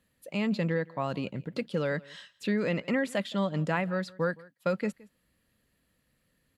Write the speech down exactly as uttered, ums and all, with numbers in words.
and gender equality in particular through an intersectional and diverse work focused